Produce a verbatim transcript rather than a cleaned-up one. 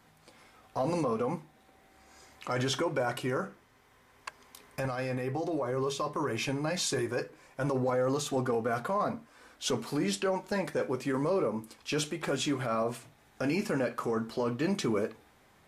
on the modem, I just go back here and I enable the wireless operation and I save it, and the wireless will go back on. So please don't think that with your modem, just because you have an Ethernet cord plugged into it,